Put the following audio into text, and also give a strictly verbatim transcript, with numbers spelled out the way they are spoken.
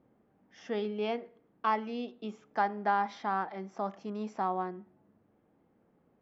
Shui Lan Ali Iskandar Shah and Surtini Sarwan